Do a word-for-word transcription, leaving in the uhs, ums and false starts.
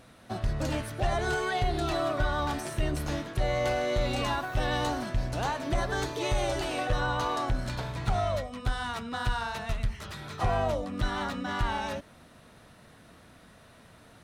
But it's better in your arms since the day I found I'd never get it all. Oh my, my, oh my, my.